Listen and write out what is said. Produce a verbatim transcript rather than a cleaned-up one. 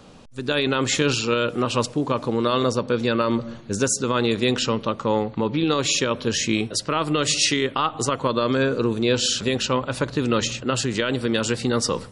Wydaje nam się, że nasza spółka komunalna zapewnia nam zdecydowanie większą taką mobilność, a też i sprawność, a zakładamy również większą efektywność naszych działań w wymiarze finansowym.